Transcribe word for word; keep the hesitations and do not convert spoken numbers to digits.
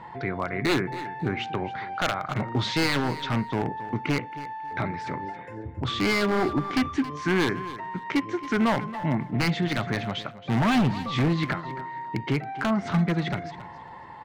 と呼ばれる人からあの教えをちゃんと受けたんですよ。教えを受けつつ受けつつのもう練習時間増やしました。もう毎日じゅうじかん、月間さんびゃくじかんですよ。